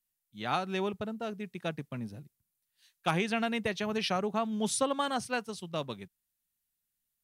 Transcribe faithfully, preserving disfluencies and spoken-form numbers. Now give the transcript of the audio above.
या लेवलपर्यंत अगदी टीका टिप्पणी झाली. काही जणांनी त्याच्यामध्ये शाहरुख हा मुसलमान असल्याचं सुद्धा बघितलं.